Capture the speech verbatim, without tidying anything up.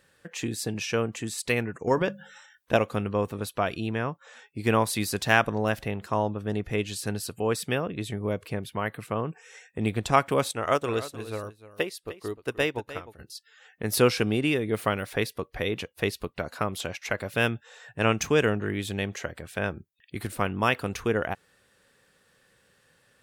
choose Send to Show and choose Standard Orbit. That'll come to both of us by email. You can also use the tab on the left-hand column of any page to send us a voicemail using your webcam's microphone. And you can talk to us and our other our listeners at our Facebook group, Facebook The Babel group, Conference. In social media, you'll find our Facebook page at facebook.com slash TrekFM and on Twitter under username TrekFM. You can find Mike on Twitter at